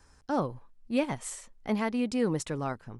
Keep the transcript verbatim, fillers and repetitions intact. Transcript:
Oh, yes. And how do you do, Mister Larkham?